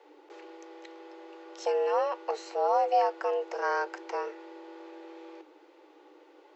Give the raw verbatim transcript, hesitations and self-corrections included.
кино условия контракта.